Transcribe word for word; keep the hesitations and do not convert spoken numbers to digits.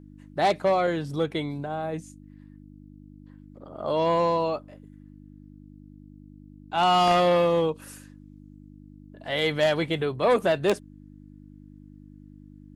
That car is looking nice. Oh. Oh. Hey, man, we can do both at this